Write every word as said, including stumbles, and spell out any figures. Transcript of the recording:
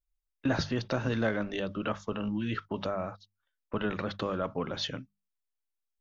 Las fiestas de la candidatura fueron muy disputadas por el resto de la población.